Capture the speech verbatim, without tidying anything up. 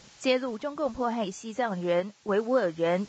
揭露中共迫害西藏人、维吾尔人